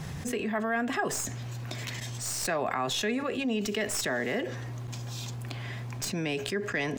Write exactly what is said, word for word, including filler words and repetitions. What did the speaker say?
that you have around the house. So I'll show you what you need to get started to make your prints